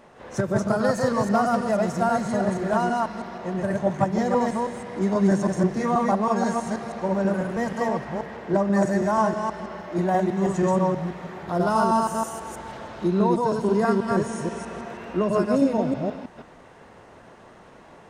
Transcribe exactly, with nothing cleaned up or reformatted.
Se fortalecen los lazos de amistad y solidaridad entre compañeros y donde se cultivan valores como el respeto, la honestidad y la ilusión. A las y los estudiantes los animo